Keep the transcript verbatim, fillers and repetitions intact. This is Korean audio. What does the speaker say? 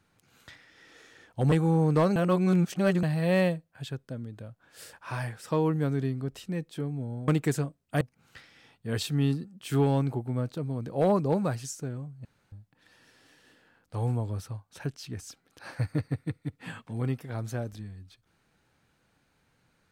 어머이고 넌 너는 훌륭하지 해 하셨답니다. 아유 서울 며느리인 거 티냈죠 뭐. 어머니께서 아이, 열심히 주워온 고구마 쪄 먹었는데 어 너무 맛있어요. 너무 먹어서 살찌겠습니다. 어머니께 감사드려야죠.